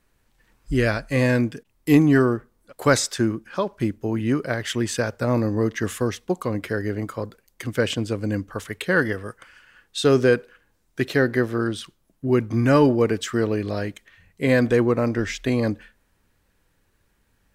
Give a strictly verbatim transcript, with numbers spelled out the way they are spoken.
Yeah. And in your quest to help people, you actually sat down and wrote your first book on caregiving called Confessions of an Imperfect Caregiver, so that the caregivers would know what it's really like and they would understand